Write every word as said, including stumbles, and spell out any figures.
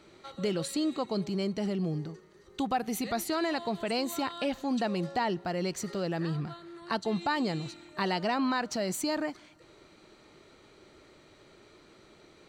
de los cinco continentes del mundo. Tu participación en la conferencia es fundamental para el éxito de la misma. Acompáñanos a la gran marcha de cierre